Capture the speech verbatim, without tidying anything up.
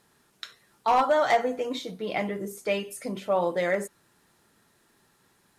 Although everything should be under the state's control, there is